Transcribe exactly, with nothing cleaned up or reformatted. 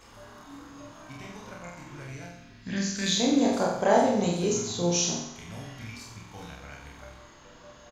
расскажи мне как правильно есть суши